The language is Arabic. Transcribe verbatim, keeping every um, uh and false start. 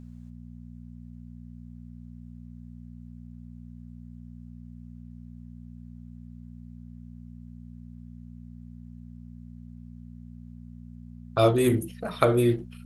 حبيبي حبيبي.